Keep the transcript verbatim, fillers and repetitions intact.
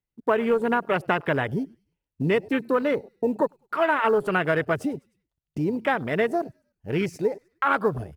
परियोजना प्रस्तावका लागि नेतृत्वले उनको कडा आलोचना गरेपछि टिमका म्यानेजर रिसले आगो भए।